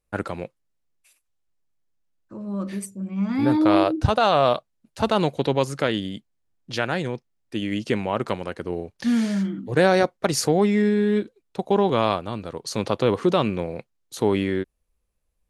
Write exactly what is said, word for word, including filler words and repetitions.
なるかも。そうですなんか、ね。ただ、ただの言葉遣いじゃないのっていう意見もあるかもだけど、うん。俺はやっぱりそういうところが、なんだろう、その例えば普段のそういう